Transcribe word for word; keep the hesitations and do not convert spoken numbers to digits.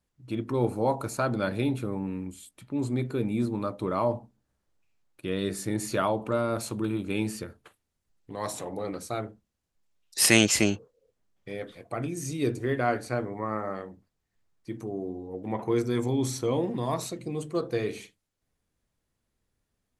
que ele provoca, sabe, na gente, uns, tipo uns mecanismos natural que é essencial para sobrevivência nossa humana, sabe? Sim, sim. É, é paralisia, de verdade, sabe? Uma, tipo, alguma coisa da evolução nossa que nos protege.